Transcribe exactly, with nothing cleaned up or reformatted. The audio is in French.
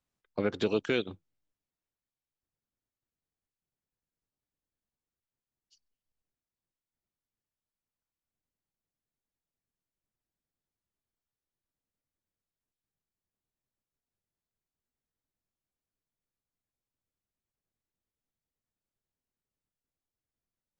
avec du recul.